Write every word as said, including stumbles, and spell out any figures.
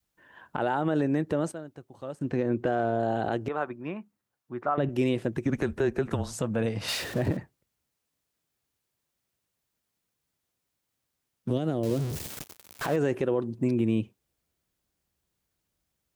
على امل ان انت مثلا انت تكون خلاص انت انت هتجيبها بجنيه ويطلع لك جنيه، فانت كده كلت كلت بصاصه ببلاش. وانا والله حاجه زي كده برضو اتنين جنيه.